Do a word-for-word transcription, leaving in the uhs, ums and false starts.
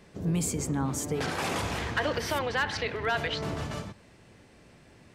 Missus Nasty. I thought the song was absolute rubbish.